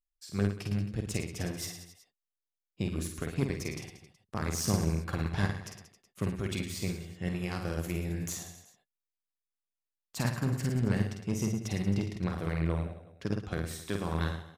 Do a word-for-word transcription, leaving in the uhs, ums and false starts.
smoking potatoes. He was prohibited by Song Compact from producing any other viands. Tackleton led his intended mother-in-law to the post of honour